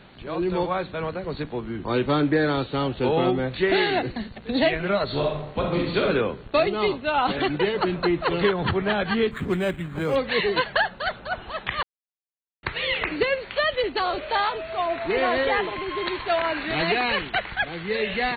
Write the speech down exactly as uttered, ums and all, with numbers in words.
J'ai hâte de te voir, ça fait longtemps qu'on s'est pas vu. On va prendre bien ensemble, ça le permet. OK. Tu viendras ce soir. Pas de pizza, là. Pas une pizza. Une bière puis une pizza. OK, on fournit la bière, tu fournis la pizza. OK. J'aime ça des ensembles qu'on fait dans le cadre des émissions en vie. Ma gang, ma vieille gang.